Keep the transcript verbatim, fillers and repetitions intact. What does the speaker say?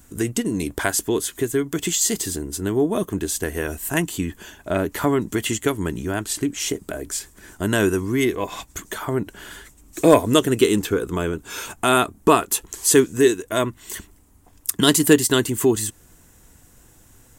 they didn't need passports because they were British citizens and they were welcome to stay here. Thank you, uh, current British government, you absolute shitbags. I know, the real oh, current... Oh, I'm not going to get into it at the moment. Uh, but, so the um, nineteen thirties, nineteen forties...